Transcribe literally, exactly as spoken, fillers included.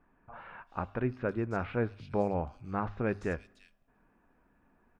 a tridsaťjeden celá šesť bolo na svete.